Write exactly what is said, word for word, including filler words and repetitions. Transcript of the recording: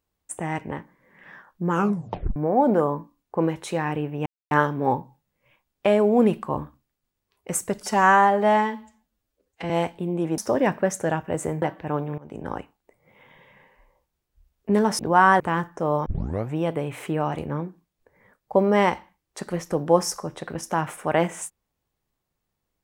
esterne, ma il modo come ci arriviamo è unico, è speciale, è individuale. La storia questo rappresenta per ognuno di noi. Nella storia dato via dei fiori, no? Come c'è questo bosco, c'è questa foresta